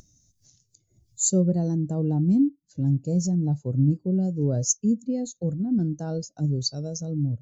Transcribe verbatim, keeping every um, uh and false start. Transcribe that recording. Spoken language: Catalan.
Sobre l'entaulament flanquegen la fornícula dues hídries ornamentals adossades al mur.